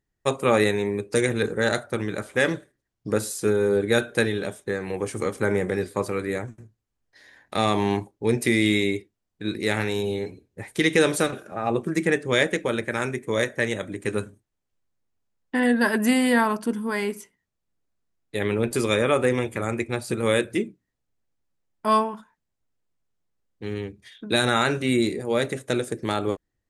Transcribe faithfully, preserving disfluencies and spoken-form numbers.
فترة يعني متجه للقراية أكتر من الأفلام. بس آه، رجعت تاني للأفلام وبشوف أفلام ياباني الفترة دي يعني. أم وأنتي ال- يعني احكي لي كده مثلا، على طول دي كانت هواياتك ولا كان عندك هوايات تانية قبل كده؟ آه لا، دي على طول هوايتي. يعني من وأنت صغيرة دايما كان عندك نفس الهوايات دي؟ اه. مم. لا، أنا عندي هواياتي اختلفت مع الوقت.